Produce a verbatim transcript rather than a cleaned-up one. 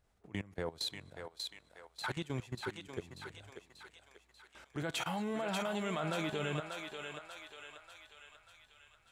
우리는 배웠습니다. 자기 중심, 자기 중심, 자기 중심, 자기 중심. 우리가 정말 하나님을 만나기 전에는